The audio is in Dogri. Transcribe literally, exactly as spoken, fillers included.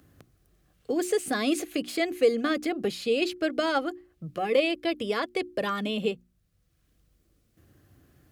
उस साइंस फिक्शन फिल्मा च बशेश प्रभाव बड़े घटिया ते पराने हे।